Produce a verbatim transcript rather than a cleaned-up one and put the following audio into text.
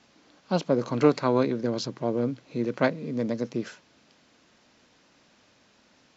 asked by the control tower if there was a problem he replied in the negative